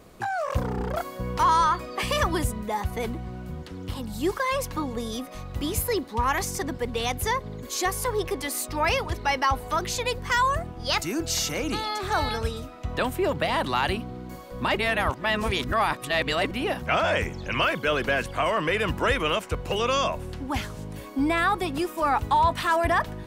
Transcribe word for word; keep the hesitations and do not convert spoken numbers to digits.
Aw, it was nothing. Can you guys believe Beastly brought us to the Bonanza just so he could destroy it with my malfunctioning power? Yep. Dude, shady. Totally. Don't feel bad, Lottie. My dad, our family, dropped an idea. Aye, and my belly badge power made him brave enough to pull it off. Well, now that you four are all powered up,